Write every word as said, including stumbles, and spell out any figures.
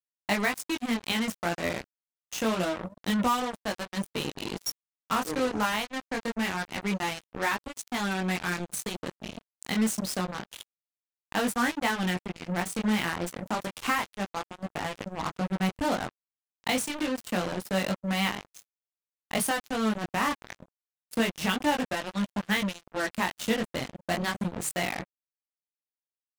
I rescued him and his brother, Shoto, and bottle-fed them as babies. Oscar would lie in the crook of my arm every night, wrap his tail around my arm, and sleep with me. I miss him so much. I was lying down one afternoon, resting my eyes, and felt a cat jump up on the bed and walk over my pillow. I assumed it was Cholo, so I opened my eyes. I saw Cholo in the bathroom, so I jumped out of bed and looked behind me where a cat should have been, but nothing was there.